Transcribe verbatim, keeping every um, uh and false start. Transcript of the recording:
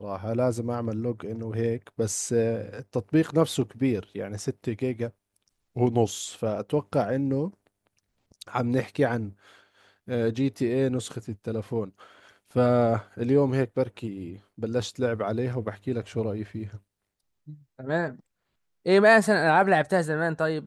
صراحة لازم اعمل لوج ان وهيك، بس آه، التطبيق نفسه كبير يعني ستة جيجا ونص، فاتوقع انه عم نحكي عن آه، جي تي اي نسخة التلفون. فاليوم هيك بركي بلشت لعب عليها وبحكي لك شو رأيي فيها. تمام. ايه بقى مثلا العاب لعبتها زمان طيب؟